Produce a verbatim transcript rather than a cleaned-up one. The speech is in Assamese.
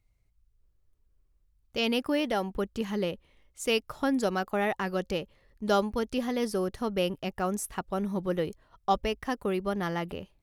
তেনেকৈয়ে দম্পতীহালে চেকখন জমা কৰাৰ আগতে দম্পতীহালে যৌথ বেংক একাউণ্ট স্থাপন হ'বলৈ অপেক্ষা কৰিব নালাগে।